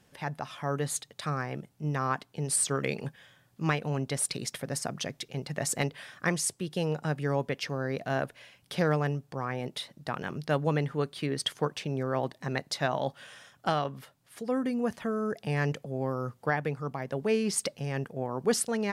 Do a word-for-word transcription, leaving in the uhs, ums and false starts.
I've had the hardest time not inserting my own distaste for the subject into this. And I'm speaking of your obituary of Carolyn Bryant Dunham, the woman who accused fourteen-year-old Emmett Till of flirting with her and or grabbing her by the waist and or whistling at